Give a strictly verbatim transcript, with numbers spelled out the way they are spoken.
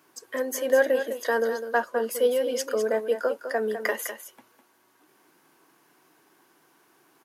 Han sido registrados bajo el sello discográfico Kamikaze.